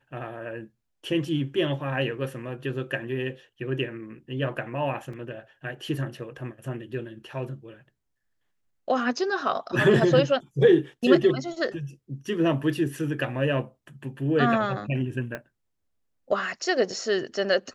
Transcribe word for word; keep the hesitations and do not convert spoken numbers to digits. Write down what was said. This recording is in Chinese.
呃天气变化有个什么，就是感觉有点要感冒啊什么的，哎，踢场球，他马上你就能调整过来。哇，真的好好厉害！所以说，所以你们你们就是基本上不去吃感冒药，不不为感冒看医生的。哇，这个是真的，